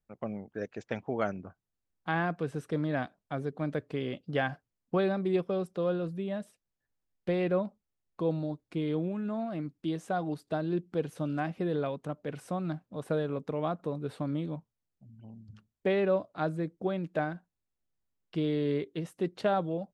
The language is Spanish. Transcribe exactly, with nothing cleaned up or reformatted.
con, de que estén jugando. Ah, pues es que mira, haz de cuenta que ya juegan videojuegos todos los días, pero como que uno empieza a gustarle el personaje de la otra persona, o sea, del otro vato, de su amigo. Ujú. Pero haz de cuenta que este chavo